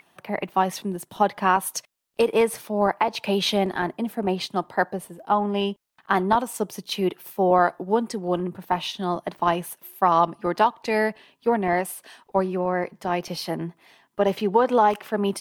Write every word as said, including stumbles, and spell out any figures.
healthcare advice from this podcast. It is for education and informational purposes only, and not a substitute for one-to-one professional advice from your doctor, your nurse, or your dietitian. But if you would like for me to